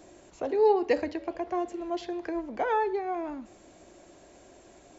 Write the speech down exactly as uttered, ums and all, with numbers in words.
салют я хочу покататься на машинках в гая